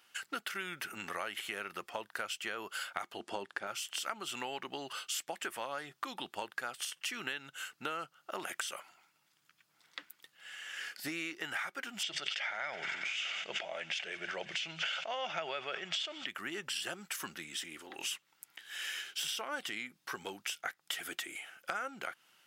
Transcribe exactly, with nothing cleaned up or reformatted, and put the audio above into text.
Na trúd an reicher the podcast Joe, Apple Podcasts, Amazon Audible, Spotify, Google Podcasts, TuneIn, na Alexa. The inhabitants of the towns, opines David Robertson, are, however, in some degree exempt from these evils. Society promotes activity, and activity